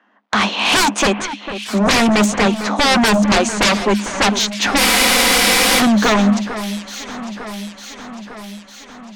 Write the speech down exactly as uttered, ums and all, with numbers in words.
I hate it! Why must I torment myself with such trouble? I'm going.